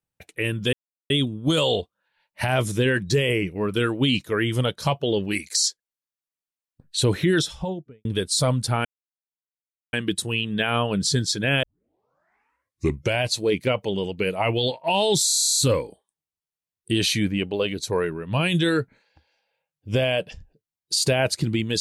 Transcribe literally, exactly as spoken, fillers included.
and they, they will have their day or their week or even a couple of weeks. So here's hoping that sometime between now and Cincinnati, the bats wake up a little bit. I will also issue the obligatory reminder that stats can be mis-